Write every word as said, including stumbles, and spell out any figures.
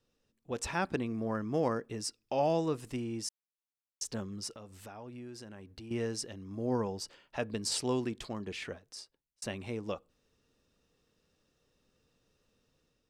what's happening more and more is all of these systems of values and ideas and morals have been slowly torn to shreds, saying, hey, look,